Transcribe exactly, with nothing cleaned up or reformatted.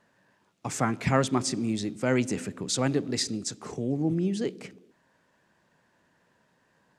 I found charismatic music very difficult, so I ended up listening to choral music.